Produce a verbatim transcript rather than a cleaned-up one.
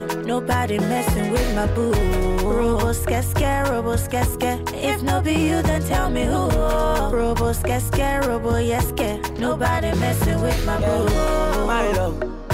Nobody messing with my boo. Robo scare scare, robo scare scare. If no be you, then tell me who. Robo scare scare, robo yes scare. Nobody messing with my boo. My love.